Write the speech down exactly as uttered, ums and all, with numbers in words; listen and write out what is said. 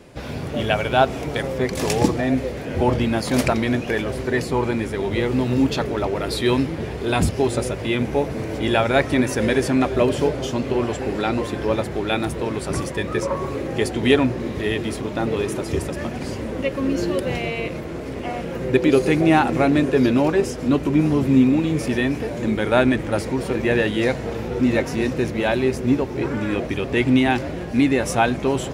Y la verdad, perfecto orden, coordinación también entre los tres órdenes de gobierno, mucha colaboración, las cosas a tiempo. Y la verdad, quienes se merecen un aplauso son todos los poblanos y todas las poblanas, todos los asistentes que estuvieron eh, disfrutando de estas fiestas patrias. Decomiso de... De pirotecnia realmente menores, no tuvimos ningún incidente, en verdad, en el transcurso del día de ayer, ni de accidentes viales, ni de, ni de pirotecnia, ni de asaltos.